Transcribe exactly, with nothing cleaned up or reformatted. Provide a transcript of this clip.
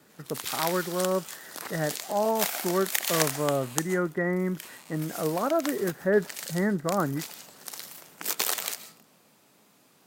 the Power Glove. It had all sorts of uh, video games, and a lot of it is hands-on. You